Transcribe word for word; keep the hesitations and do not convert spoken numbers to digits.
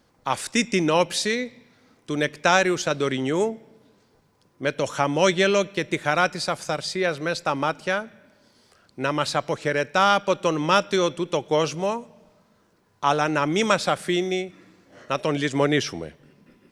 αυτή την όψη του νεκτάριου Σαντορινιού, με το χαμόγελο και τη χαρά της αυθαρσίας μέσα στα μάτια, να μας αποχαιρετά από τον μάταιο τούτο κόσμο, αλλά να μην μας αφήνει να τον λησμονήσουμε.